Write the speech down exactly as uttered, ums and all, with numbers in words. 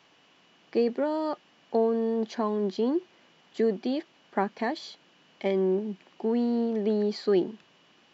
Gabriel Oon Chong Jin Judith Prakash and Gwee Li Sui